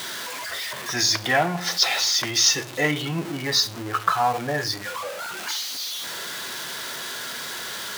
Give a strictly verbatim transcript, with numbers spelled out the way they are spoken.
tezga tettḥessis ayen i as-d-yeqqar Maziɣ.